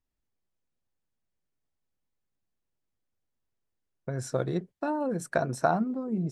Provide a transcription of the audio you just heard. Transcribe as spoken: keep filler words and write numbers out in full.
Pues ahorita descansando y